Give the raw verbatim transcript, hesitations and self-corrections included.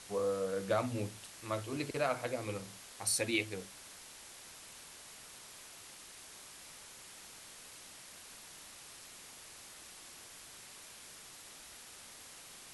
وجعان موت. ما تقول لي كده على حاجه اعملها على السريع كده.